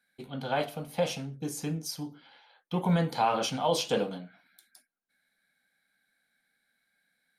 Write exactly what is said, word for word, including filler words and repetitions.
und reicht von Fashion bis hin zu dokumentarischen Ausstellungen.